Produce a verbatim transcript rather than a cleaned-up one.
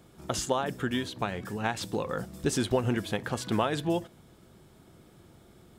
A slide produced by a glass blower. This is one hundred percent customizable.